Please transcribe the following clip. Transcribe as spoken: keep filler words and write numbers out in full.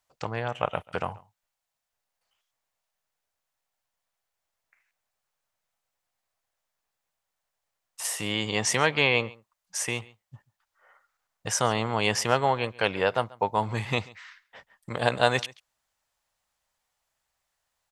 Fotos medias raras, pero... Sí, y encima que... Sí, eso mismo. Y encima como que en calidad tampoco me, me han, han hecho